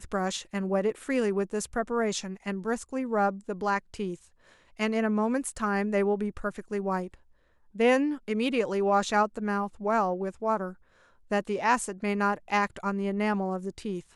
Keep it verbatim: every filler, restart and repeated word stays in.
brush and wet it freely with this preparation and briskly rub the black teeth, and in a moment's time they will be perfectly white. Then immediately wash out the mouth well with water, that the acid may not act on the enamel of the teeth.